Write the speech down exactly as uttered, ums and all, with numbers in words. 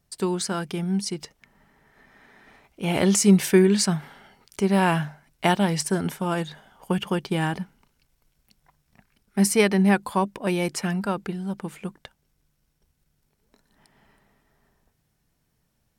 stå sig og gemme sit, ja, alle sine følelser. Det der er der i stedet for et rødt, rødt hjerte. Man ser den her krop og ja, i tanker og billeder på flugt.